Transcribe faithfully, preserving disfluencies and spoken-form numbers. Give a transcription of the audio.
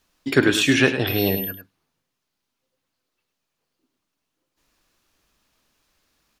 Et que le sujet est réel.